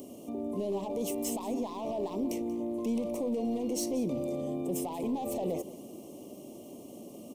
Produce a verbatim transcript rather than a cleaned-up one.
Und dann habe ich zwei Jahre lang Bildkolumnen geschrieben. Das war immer verlässlich.